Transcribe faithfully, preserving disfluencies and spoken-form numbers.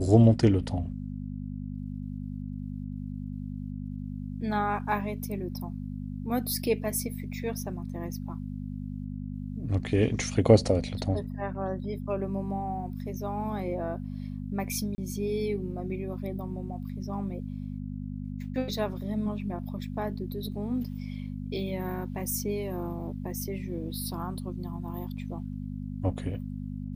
remonter le temps. Non, arrêtez le temps. Moi, tout ce qui est passé futur, ça m'intéresse pas. Ok, tu ferais quoi si t'arrêtes le Je temps? préfère euh, vivre le moment présent et euh, maximiser ou m'améliorer dans le moment présent, mais déjà vraiment, je m'approche pas de deux secondes et euh, passer, euh, passer, je sers à rien de revenir en arrière, tu vois. Ok.